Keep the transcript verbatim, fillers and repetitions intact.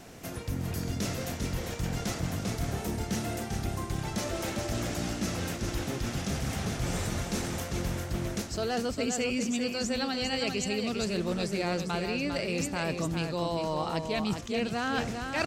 Son las doce y seis minutos de la mañana y aquí seguimos los del Buenos Días Madrid. Está conmigo aquí a mi izquierda